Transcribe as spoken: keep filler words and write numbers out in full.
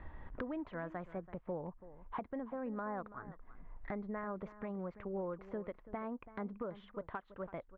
The winter, as I said before, had been a very mild one, and now the spring was toward so that bank and bush were touched with it.